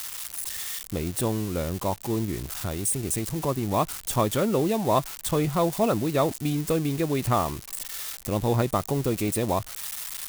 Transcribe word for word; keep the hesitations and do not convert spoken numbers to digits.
美中兩國官員喺星期四通過電話，財長魯欽話隨後可能會有面對面嘅會談。特朗普喺白宮對記者話，